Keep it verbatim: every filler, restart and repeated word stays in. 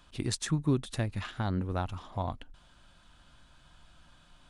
He is too good to take a hand without a heart.